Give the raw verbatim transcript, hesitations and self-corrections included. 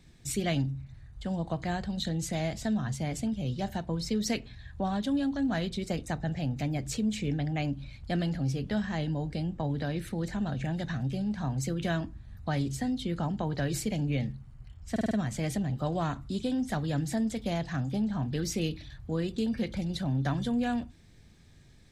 司令。中國國家通訊社新華社星期一發布消息，話中央軍委主席習近平近日簽署命令，任命同時亦都係武警部隊副參謀長嘅彭京堂少將為新駐港部隊司令員。新華社嘅新聞稿話，已經就任新職嘅彭京堂表示，會堅決聽從黨中央